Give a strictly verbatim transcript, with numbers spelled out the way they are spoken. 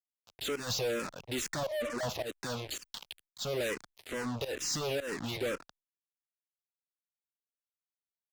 So there's a discount on a lot of items. So like from that sale, right, we got